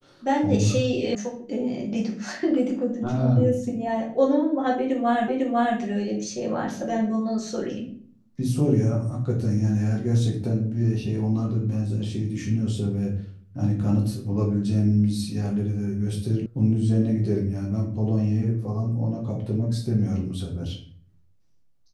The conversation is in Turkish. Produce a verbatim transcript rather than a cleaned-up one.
Ben de Ondan. şey e, çok e, dedikodu, dedikoducuyum Ha, diyorsun yani. Onun haberi var, haberi vardır öyle bir şey varsa. Ben bir ona sorayım. bir sor ya hakikaten, yani eğer gerçekten bir şey onlar da benzer şeyi düşünüyorsa ve yani kanıt bulabileceğimiz yerleri de gösterir. Onun üzerine giderim yani, ben Polonya'yı falan ona kaptırmak istemiyorum bu sefer.